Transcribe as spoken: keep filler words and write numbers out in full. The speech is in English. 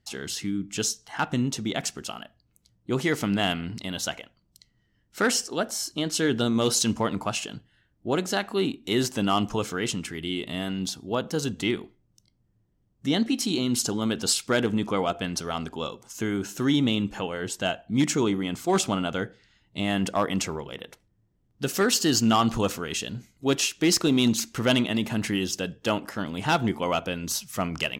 who just happen to be experts on it. You'll hear from them in a second. First, let's answer the most important question. What exactly is the Non-Proliferation Treaty, and what does it do? The N P T aims to limit the spread of nuclear weapons around the globe through three main pillars that mutually reinforce one another and are interrelated. The first is non-proliferation, which basically means preventing any countries that don't currently have nuclear weapons from getting